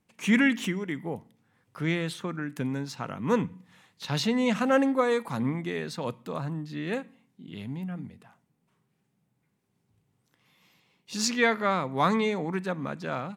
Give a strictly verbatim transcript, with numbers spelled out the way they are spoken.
귀를 기울이고 그의 소리를 듣는 사람은 자신이 하나님과의 관계에서 어떠한지에 예민합니다. 히스기야가 왕위에 오르자마자